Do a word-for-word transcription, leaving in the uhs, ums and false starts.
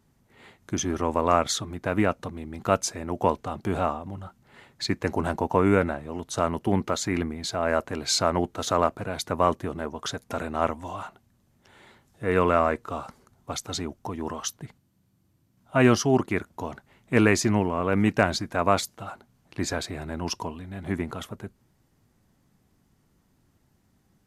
kysyi rouva Larsson mitä viattomimmin katseen ukoltaan pyhäaamuna, sitten kun hän koko yönä ei ollut saanut unta silmiinsä ajatellessaan uutta salaperäistä valtioneuvoksettaren arvoaan. Ei ole aikaa, vastasi ukko jurosti. Aion suurkirkkoon, ellei sinulla ole mitään sitä vastaan, lisäsi hänen uskollinen hyvin kasvatettu.